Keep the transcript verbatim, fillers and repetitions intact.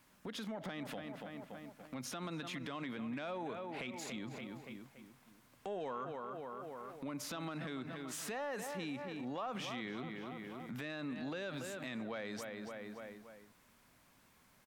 Which is more painful? When someone that you don't even know hates you, or when someone who says he loves you then lives in ways